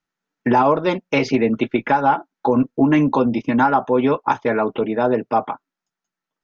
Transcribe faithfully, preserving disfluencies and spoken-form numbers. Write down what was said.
La orden es identificada con un incondicional apoyo hacia la autoridad del Papa.